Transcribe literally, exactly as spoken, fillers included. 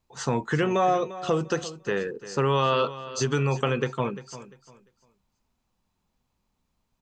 その車買うときって、それは自分のお金で買うんですか？